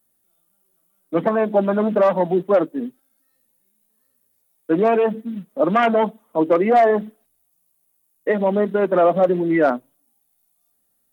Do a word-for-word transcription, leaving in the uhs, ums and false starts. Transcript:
No saben cuando no es un trabajo muy fuerte. Señores, hermanos, autoridades, es momento de trabajar en unidad.